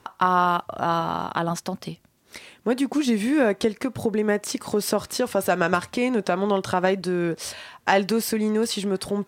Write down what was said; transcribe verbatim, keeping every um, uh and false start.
à, à, à l'instant T. Moi, du coup, j'ai vu euh, quelques problématiques ressortir. Enfin, ça m'a marqué, notamment dans le travail de Aldo Solino, si je ne me trompe